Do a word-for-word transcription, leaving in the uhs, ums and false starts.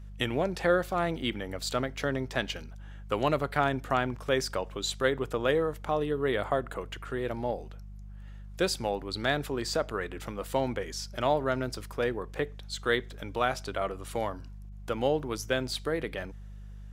In one terrifying evening of stomach-churning tension, the one-of-a-kind primed clay sculpt was sprayed with a layer of polyurea hardcoat to create a mold. This mold was manfully separated from the foam base, and all remnants of clay were picked, scraped, and blasted out of the form. The mold was then sprayed again.